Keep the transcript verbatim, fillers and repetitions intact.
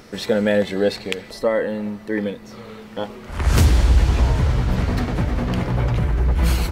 We're just gonna manage the risk here. Start in three minutes. Okay.